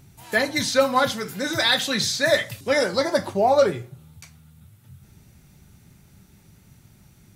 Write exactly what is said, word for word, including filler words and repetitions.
Thank you so much for this. Is actually sick. Look at it. Look at the quality.